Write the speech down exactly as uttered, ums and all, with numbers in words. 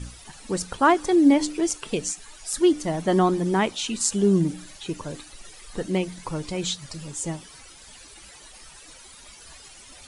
"Was Clytemnestra's kiss sweeter than on the night she slew me," she quoted, but made the quotation to herself.